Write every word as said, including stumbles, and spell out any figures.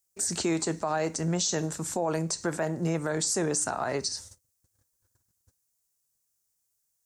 executed by admission for failing to prevent Nero's suicide.